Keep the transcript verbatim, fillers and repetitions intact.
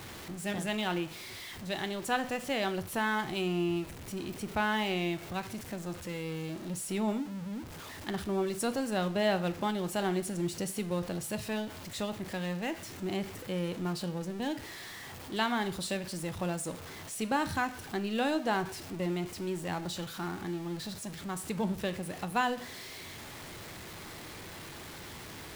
זה, זה נראה לי. ואני רוצה לתת המלצה טיפה פרקטית כזאת לסיום. אנחנו ממליצות על זה הרבה, אבל פה אני רוצה להמליץ על זה משתי סיבות, על הספר תקשורת מקרבת, מאת מרשל רוזנברג. למה אני חושבת שזה יכול לעזור? סיבה אחת, אני לא יודעת באמת מי זה אבא שלך, אני מרגישה שקצת נכנסתי בו בפרק הזה, אבל